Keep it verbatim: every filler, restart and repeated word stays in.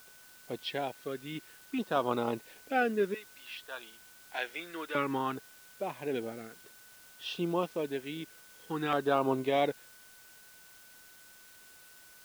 و چه افرادی می توانند به اندازه بیشتری از این نوع درمان بهره ببرند. شیما صادقی، هنردرمانگر